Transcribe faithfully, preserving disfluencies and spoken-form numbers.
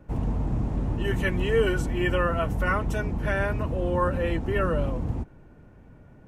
You can use either a fountain pen or a biro.